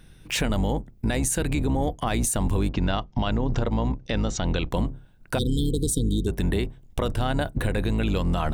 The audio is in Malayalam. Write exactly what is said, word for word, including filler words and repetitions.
ക്ഷണമോ നൈസർഗികമോ ആയി സംഭവിക്കുന്ന മനോധർമ്മം എന്ന സങ്കല്പം കർണാടക സംഗീതത്തിൻ്റെ പ്രധാന ഘടകങ്ങളിലൊന്നാണ്.